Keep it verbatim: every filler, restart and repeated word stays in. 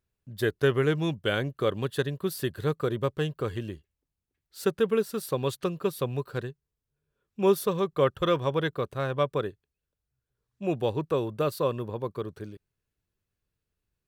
ଯେତେବେଳେ ମୁଁ ବ୍ୟାଙ୍କ କର୍ମଚାରୀଙ୍କୁ ଶୀଘ୍ର କରିବା ପାଇଁ କହିଲି, ସେତେବେଳେ ସେ ସମସ୍ତଙ୍କ ସମ୍ମୁଖରେ ମୋ ସହ କଠୋର ଭାବରେ କଥା ହେବା ପରେ ମୁଁ ବହୁତ ଉଦାସ ଅନୁଭବ କରୁଥିଲି।